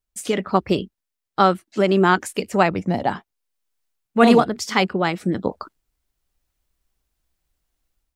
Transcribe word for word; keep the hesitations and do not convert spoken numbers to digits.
get a copy of Lenny Marks Gets Away with Murder? What oh. do you want them to take away from the book?